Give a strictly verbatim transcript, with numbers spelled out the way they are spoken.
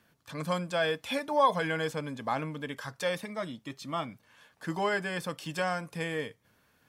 당선자의 태도와 관련해서는 이제 많은 분들이 각자의 생각이 있겠지만 그거에 대해서 기자한테